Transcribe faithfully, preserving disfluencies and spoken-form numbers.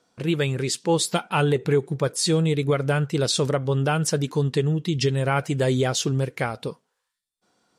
arriva in risposta alle preoccupazioni riguardanti la sovrabbondanza di contenuti generati da I A sul mercato.